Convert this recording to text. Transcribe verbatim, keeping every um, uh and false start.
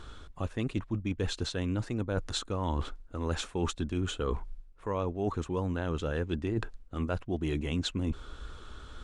I think it would be best to say nothing about the scars unless forced to do so, for I walk as well now as I ever did, and that will be against me.